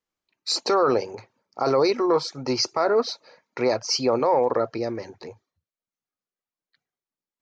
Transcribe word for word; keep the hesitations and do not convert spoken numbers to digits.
Sterling, al oír los disparos, reaccionó rápidamente.